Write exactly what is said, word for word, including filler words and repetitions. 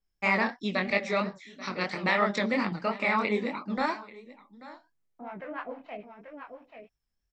đó, Ivanka Trump, hoặc là thằng Baron Trump, cái thằng mà có cái áo đi với ổng đó. Ờ, tức là ok, tức là ok.